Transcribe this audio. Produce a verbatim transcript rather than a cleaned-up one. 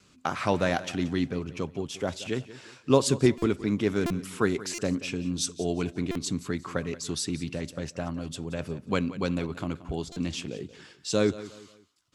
uh, how they actually rebuild a job board strategy. Lots of people have been given free extensions or will have been given some free credits or C V database downloads or whatever when, when they were kind of paused initially. So